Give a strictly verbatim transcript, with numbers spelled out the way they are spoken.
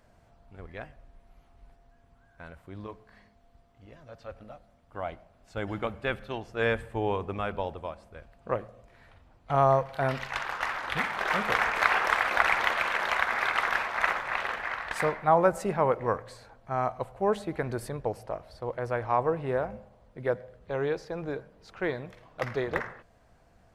There we go. And if we look, yeah, that's opened up. Great. So we've got DevTools there for the mobile device there. Right. Uh, and okay. So now let's see how it works. Uh, of course, you can do simple stuff. So as I hover here, you get areas in the screen updated.